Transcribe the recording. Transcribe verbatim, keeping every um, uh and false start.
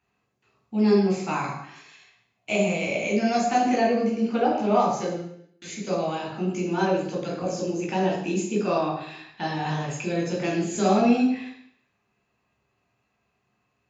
un anno fa. E nonostante l'arrivo di Nicolò però sei riuscito a continuare il tuo percorso musicale artistico, ehm, a scrivere le tue canzoni.